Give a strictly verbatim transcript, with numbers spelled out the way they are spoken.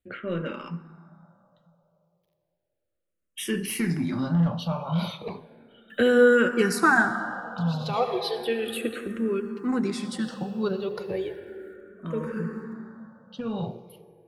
课的，是去旅游的那种算吗？呃，也算，只哦，要你是就是去徒步，目的是去徒步的就可以，都可以。嗯，就